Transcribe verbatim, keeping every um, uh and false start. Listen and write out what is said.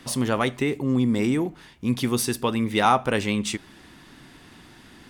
próximo já vai ter um e-mail em que vocês podem enviar pra gente